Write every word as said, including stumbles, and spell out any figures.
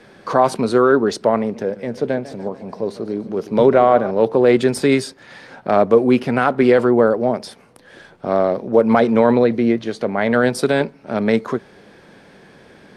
Across Missouri, responding to incidents and working closely with MoDOT and local agencies, uh, but we cannot be everywhere at once. Uh, what might normally be just a minor incident uh, may quickly